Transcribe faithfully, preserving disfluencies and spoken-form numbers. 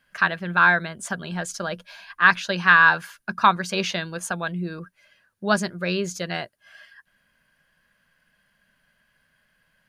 kind of environment suddenly has to like actually have a conversation with someone who wasn't raised in it.